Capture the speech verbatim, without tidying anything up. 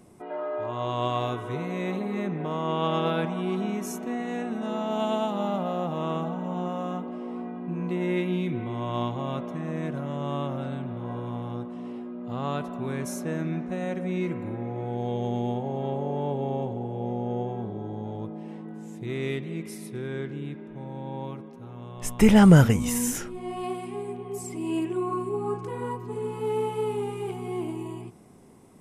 Ave Maris Stella, Dei Mater Alma, atque semper Virgo, Felix soli porta. Stella Maris.